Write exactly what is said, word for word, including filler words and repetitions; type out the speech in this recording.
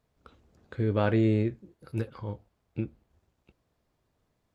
그 말이 네, 어, 음,